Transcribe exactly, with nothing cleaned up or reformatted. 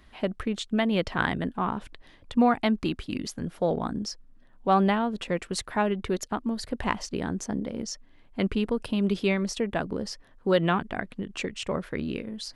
had preached many a time and oft to more empty pews than full ones, while now the church was crowded to its utmost capacity on Sundays, and people came to hear Mister Douglas, who had not darkened a church door for years.